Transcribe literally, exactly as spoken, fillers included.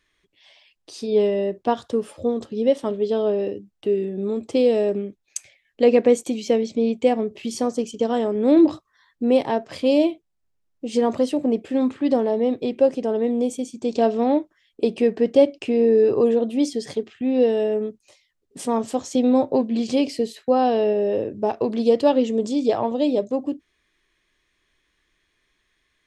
qui euh, partent au front, entre guillemets, enfin, je veux dire, euh, de monter euh, la capacité du service militaire en puissance, et cetera, et en nombre. Mais après, j'ai l'impression qu'on n'est plus non plus dans la même époque et dans la même nécessité qu'avant, et que peut-être que aujourd'hui ce serait plus euh, enfin, forcément obligé que ce soit euh, bah, obligatoire. Et je me dis, il y a, en vrai, il y a beaucoup